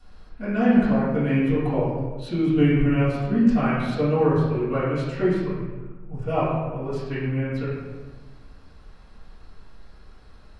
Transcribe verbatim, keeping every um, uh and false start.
At nine o'clock the names were called. Sue was being pronounced three times sonorously by Miss Traceley, without eliciting an answer.